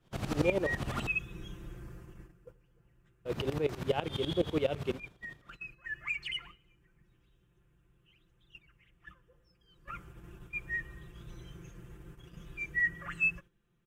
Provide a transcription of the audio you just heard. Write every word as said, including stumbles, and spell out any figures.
ಇನ್ನೇನು ಗೆಲ್ಬೇಕು, ಯಾರು ಗೆಲ್ಲಬೇಕು, ಯಾರು ಗೆಲ್